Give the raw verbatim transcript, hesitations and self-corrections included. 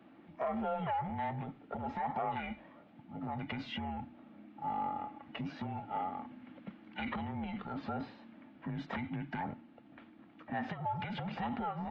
Avant même, on s'en parlait. Dans des questions euh, qui sont euh, économiques, au sens plus strict du terme. La seconde question qui s'impose,